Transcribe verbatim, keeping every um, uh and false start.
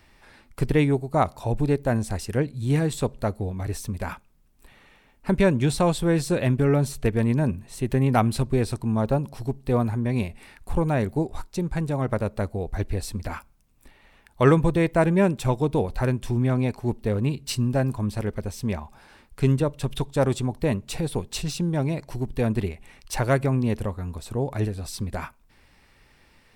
그들의 요구가 거부됐다는 사실을 이해할 수 없다고 말했습니다. 한편 뉴사우스웨일스 앰뷸런스 대변인은 시드니 남서부에서 근무하던 구급대원 한 명이 코로나십구 확진 판정을 받았다고 발표했습니다. 언론 보도에 따르면 적어도 다른 두 명의 구급대원이 진단 검사를 받았으며 근접 접촉자로 지목된 최소 칠십 명의 구급대원들이 자가격리에 들어간 것으로 알려졌습니다.